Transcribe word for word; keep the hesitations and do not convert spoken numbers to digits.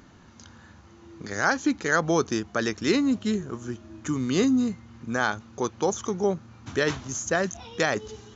график работы поликлиники в тюмени на котовского пятьдесят пять